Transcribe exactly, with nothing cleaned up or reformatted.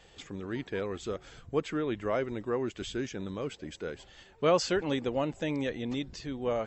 from the retailers. Uh, what's really driving the growers' decision the most these days? Well, certainly the one thing that you need to uh,